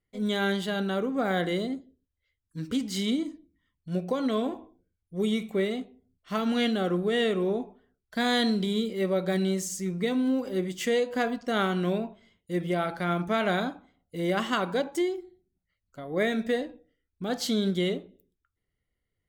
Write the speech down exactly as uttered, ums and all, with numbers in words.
Enyanja na Rubare, Mpigi, Mukono, Bwikwe hamwe na Ruweero kandi ebaganiisiibwemu ebicweka bitaano ebya Kampala ey'ahagati, Kawempe, Makindye